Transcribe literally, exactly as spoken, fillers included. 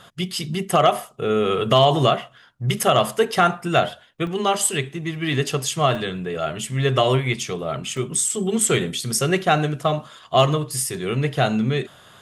Bir, ki- bir taraf e, dağlılar, bir tarafta kentliler. Ve bunlar sürekli birbiriyle çatışma hallerindeylermiş, birbiriyle dalga geçiyorlarmış. Ve bu- bunu söylemişti. Mesela ne kendimi tam Arnavut hissediyorum, ne kendimi